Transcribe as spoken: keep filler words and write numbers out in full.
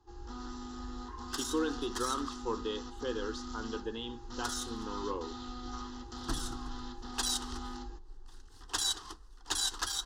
He currently drums for the Feathers under the name Dustin Monroe.